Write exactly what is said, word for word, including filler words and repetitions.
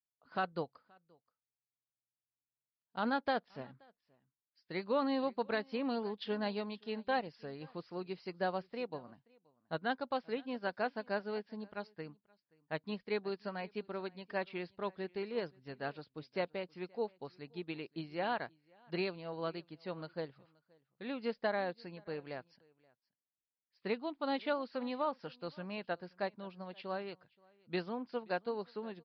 ходок. Аннотация. Стригон и его побратимы — лучшие наемники Интариса, их услуги всегда востребованы. Однако последний заказ оказывается непростым. От них требуется найти проводника через проклятый лес, где даже спустя пять веков после гибели Изиара, древнего владыки темных эльфов, люди стараются не появляться. Стригон поначалу сомневался, что сумеет отыскать нужного человека. Безумцев, готовых сунуть